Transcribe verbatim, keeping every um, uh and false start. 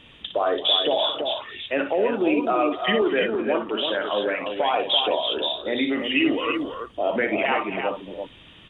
by stars. And only uh, fewer than one percent are ranked five stars, and even fewer, uh, maybe half of them,